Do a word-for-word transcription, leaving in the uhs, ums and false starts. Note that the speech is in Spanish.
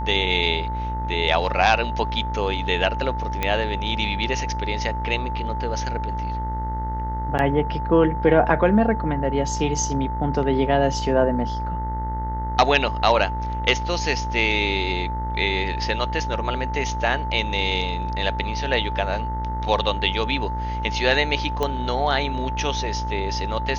de, de ahorrar un poquito y de darte la oportunidad de venir y vivir esa experiencia, créeme que no te vas a arrepentir. Vaya, qué cool. Pero ¿a cuál me recomendarías ir si mi punto de llegada es Ciudad de México? Ah, bueno, ahora, estos este eh, cenotes normalmente están en, en, en la península de Yucatán, por donde yo vivo. En Ciudad de México no hay muchos este cenotes